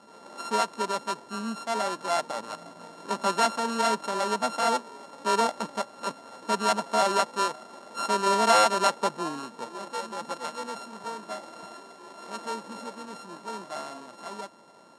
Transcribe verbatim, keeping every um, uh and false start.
se adquiere efectivista la declaratoria. Esa ya se había hecho el año pasado, pero eso, teníamos todavía que celebrar el acto público. Este edificio tiene cincuenta años.